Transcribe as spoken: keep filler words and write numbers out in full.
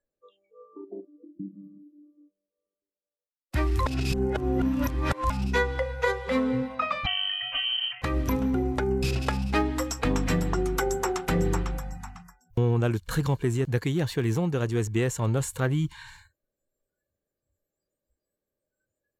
On a le très grand plaisir d'accueillir sur les ondes de Radio S B S en Australie